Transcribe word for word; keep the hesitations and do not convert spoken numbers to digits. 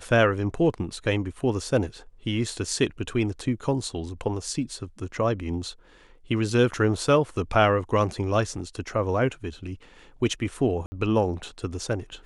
affair of importance came before the Senate, he used to sit between the two consuls upon the seats of the tribunes. He reserved for himself the power of granting license to travel out of Italy, which before had belonged to the Senate.